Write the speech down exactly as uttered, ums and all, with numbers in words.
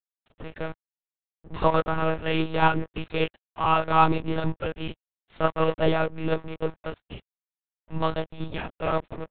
भवतः रैल्यान टिकेट् आगामिदिनं प्रति सफलतया विलम्बितम् अस्ति। मदनीयः